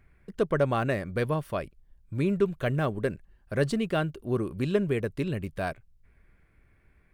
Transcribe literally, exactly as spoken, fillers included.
அடுத்த படமான பெவாஃபாய், மீண்டும் கண்ணாவுடன் ரஜினிகாந்த் ஒரு வில்லன் வேடத்தில் நடித்தார்.